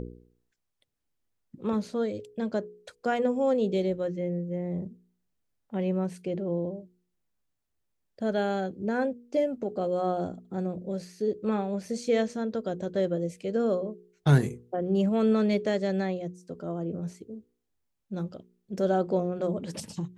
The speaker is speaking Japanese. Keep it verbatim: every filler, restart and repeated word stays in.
まあそういう、なんか都会の方に出れば全然ありますけど、ただ何店舗かは、あの、おす、まあお寿司屋さんとか例えばですけど、はい。日本のネタじゃないやつとかはありますよ。なんかドラゴンロールとか。